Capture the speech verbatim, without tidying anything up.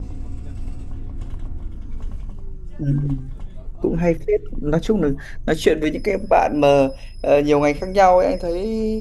Ừ. Cũng hay phết, nói chung là nói chuyện với những cái bạn mà ờ, nhiều ngành khác nhau ấy anh thấy